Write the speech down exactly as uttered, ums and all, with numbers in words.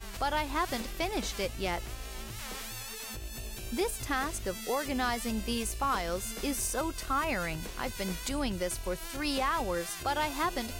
but I haven't finished it yet. This task of organizing these files is so tiring. I've been doing this for three hours, but I haven't